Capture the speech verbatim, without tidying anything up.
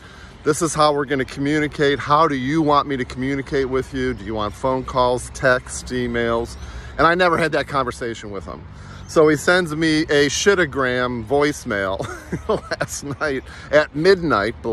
This is how we're going to communicate. How do you want me to communicate with you? Do you want phone calls, text, emails? And I never had that conversation with him. So he sends me a shitagram voicemail last night at midnight.